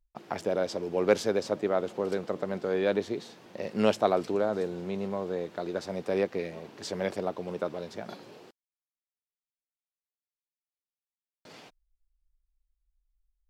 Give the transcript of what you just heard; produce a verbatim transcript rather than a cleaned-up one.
Hasta área de salud. Volverse desactiva después de un tratamiento de diálisis eh, no está a la altura del mínimo de calidad sanitaria que, que se merece la Comunitat Valenciana.